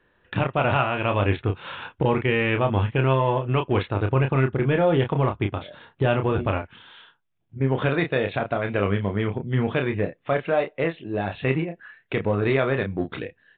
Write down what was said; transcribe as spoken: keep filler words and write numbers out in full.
para grabar esto, porque vamos, es que no, no cuesta, te pones con el primero y es como las pipas, ya no puedes parar. Mi mujer dice exactamente lo mismo, mi, mi mujer dice, Firefly es la serie que podría ver en bucle.